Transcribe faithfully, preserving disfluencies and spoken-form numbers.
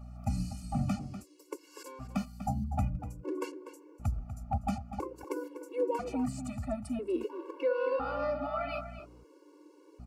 You're watching Stuco T V. Good morning.